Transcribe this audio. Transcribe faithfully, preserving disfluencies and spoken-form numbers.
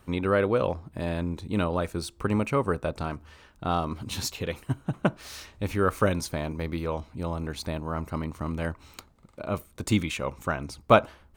need to write a will, and, you know, life is pretty much over at that time. Um, just kidding. If you're a Friends fan, maybe you'll you'll understand where I'm coming from there, of the T V show Friends. But